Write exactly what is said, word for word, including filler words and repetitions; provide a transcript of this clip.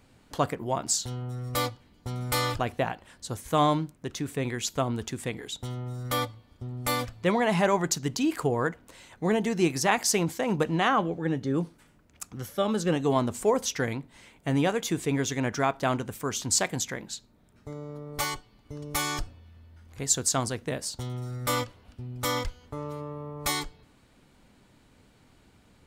pluck it once, like that. So thumb, the two fingers, thumb, the two fingers. Then we're gonna head over to the D chord. We're gonna do the exact same thing, but now what we're gonna do, the thumb is gonna go on the fourth string, and the other two fingers are gonna drop down to the first and second strings. Okay, so it sounds like this.